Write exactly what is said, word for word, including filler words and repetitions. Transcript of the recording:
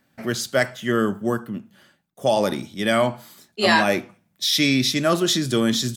respect your work quality, you know? Yeah. I'm like, she she knows what she's doing. She's